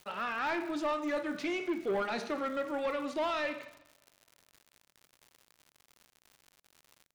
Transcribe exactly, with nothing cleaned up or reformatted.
I was on the other team before, and I still remember what it was like.